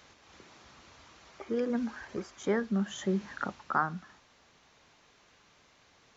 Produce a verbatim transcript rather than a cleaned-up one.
фильм исчезнувший капкан